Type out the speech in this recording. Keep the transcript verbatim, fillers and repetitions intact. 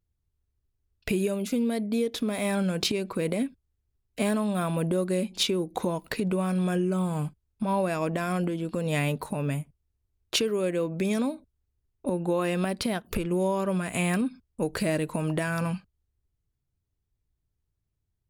Pi yomcwiny madit ma eno tye kwede, en ongamo doge ci okok ki dwon malongo ma oweko dano ducu gunyang i kome. Ci rwode obino ogoye matek pi lworo ma en oketo i kom dano.